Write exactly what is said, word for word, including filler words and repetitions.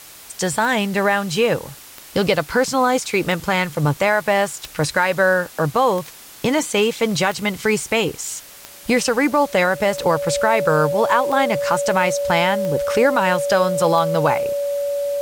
It's designed around you. You'll get a personalized treatment plan from a therapist, prescriber, or both in a safe and judgment-free space. Your Cerebral therapist or prescriber will outline a customized plan with clear milestones along the way.